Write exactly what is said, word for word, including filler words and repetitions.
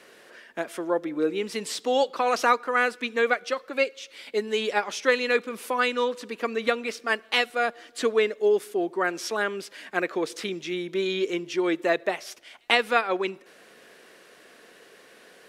Uh, for Robbie Williams. In sport, Carlos Alcaraz beat Novak Djokovic in the uh, Australian Open final to become the youngest man ever to win all four Grand Slams. And of course, Team G B enjoyed their best ever a win.